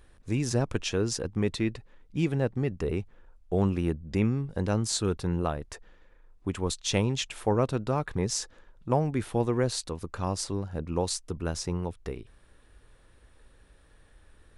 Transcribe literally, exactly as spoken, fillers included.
These apertures admitted, even at midday, only a dim and uncertain light, which was changed for utter darkness long before the rest of the castle had lost the blessing of day.